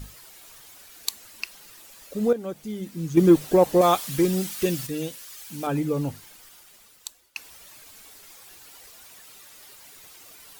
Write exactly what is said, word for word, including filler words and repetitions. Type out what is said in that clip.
Kumwe noti nzeme klokla benu tenden mali lono.